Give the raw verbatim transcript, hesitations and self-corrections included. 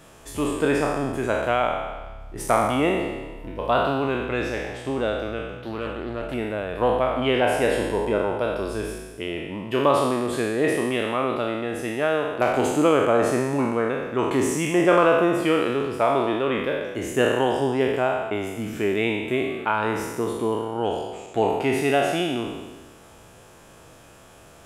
estos tres apuntes acá están bien. Mi papá tuvo una empresa de costura, tuvo una, una tienda de ropa y él hacía su propia ropa, entonces eh, yo más o menos sé de esto. Mi hermano también me ha enseñado. La costura me parece muy buena. Lo que sí me llama la atención es lo que estábamos viendo ahorita. Este rojo de acá es diferente a estos dos rojos. ¿Por qué será así? No.